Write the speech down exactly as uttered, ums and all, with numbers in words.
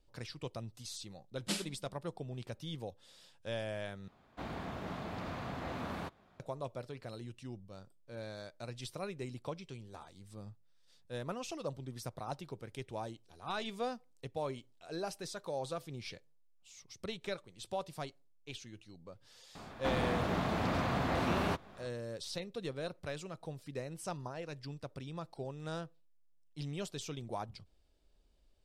cresciuto tantissimo dal punto di vista proprio comunicativo. Ehm, quando ho aperto il canale YouTube, eh, registrare i Daily Cogito in live, eh, ma non solo da un punto di vista pratico, perché tu hai la live e poi la stessa cosa finisce su Spreaker, quindi Spotify e su YouTube. Eh, eh, sento di aver preso una confidenza mai raggiunta prima con il mio stesso linguaggio.